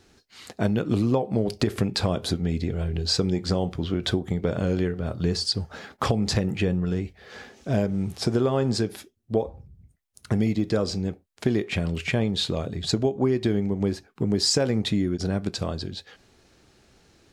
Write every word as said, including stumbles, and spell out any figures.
And a lot more different types of media owners. Some of the examples we were talking about earlier about lists or content generally. Um, so the lines of what the media does in the affiliate channels change slightly. So what we're doing when we're, when we're selling to you as an advertiser is